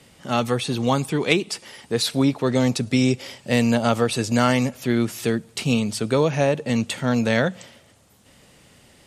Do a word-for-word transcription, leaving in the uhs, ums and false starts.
uh, verses one through eight. This week we're going to be in uh, verses nine through thirteen. So go ahead and turn there.